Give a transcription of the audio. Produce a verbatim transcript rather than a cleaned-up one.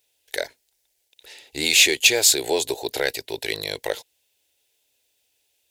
Еще час, и воздух утратит утреннюю прохладу.